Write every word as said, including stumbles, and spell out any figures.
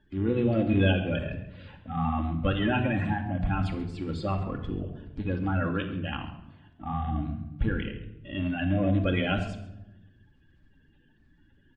If you really want to do that, go ahead. Um, but you're not going to hack my passwords through a software tool because mine are written down, um, period. And I know anybody asks,